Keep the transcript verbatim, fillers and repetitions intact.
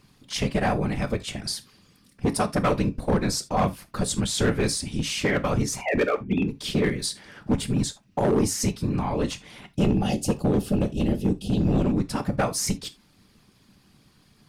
check it out when I have a chance. He talked about the importance of customer service. He shared about his habit of being curious, which means always seeking knowledge. And my takeaway from the interview came when we talk about seeking